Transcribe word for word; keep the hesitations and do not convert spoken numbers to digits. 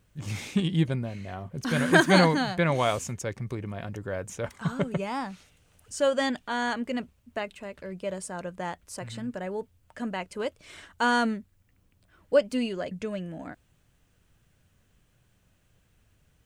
Even then now. It's been a, it's been a, been a while since I completed my undergrad, so. Oh, yeah. So then uh, I'm going to backtrack or get us out of that section, mm-hmm. but I will come back to it. Um, what do you like doing more?